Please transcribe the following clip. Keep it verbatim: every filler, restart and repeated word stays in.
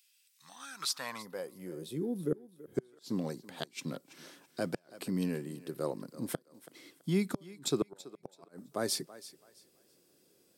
My understanding about you is you're very personally passionate about community development. In fact, you got to the basically